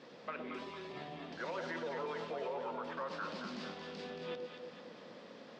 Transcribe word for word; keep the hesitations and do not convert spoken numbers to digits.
The only people who really pull over were truckers.